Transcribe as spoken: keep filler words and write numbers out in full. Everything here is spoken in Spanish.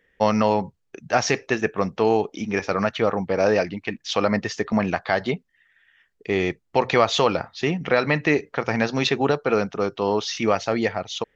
o no aceptes de pronto ingresar a una chivarrumbera de alguien que solamente esté como en la calle, eh, porque vas sola, ¿sí? Realmente Cartagena es muy segura, pero dentro de todo, si vas a viajar sola,